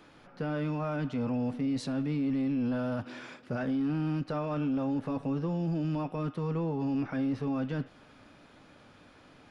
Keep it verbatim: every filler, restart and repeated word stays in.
حتى يهاجروا في سبيل الله فإن تولوا فخذوهم وقتلوهم حيث وجدتموهم